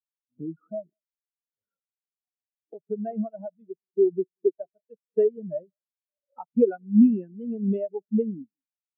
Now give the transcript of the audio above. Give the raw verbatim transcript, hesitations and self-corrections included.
dig själv. Och för mig har det här blivit så viktigt, därför att det säger mig att hela meningen med vårt liv